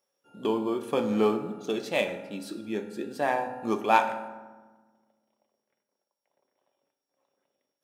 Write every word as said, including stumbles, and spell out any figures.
Đối với phần lớn giới trẻ thì sự việc diễn ra ngược lại.